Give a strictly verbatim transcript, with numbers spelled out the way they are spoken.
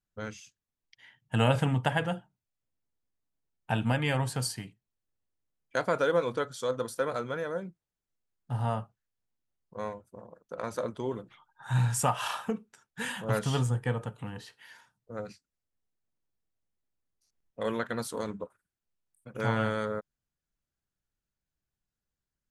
ماشي. الولايات المتحدة، ألمانيا، روسيا، الصين. مش عارف، انا تقريبا قلت لك السؤال ده، بس تقريبا المانيا باين. اها. اه ف... انا سالته لك. صح. اختبر ماشي. ذاكرتك، ماشي. ماشي. اقول لك انا سؤال بقى. تمام. أه...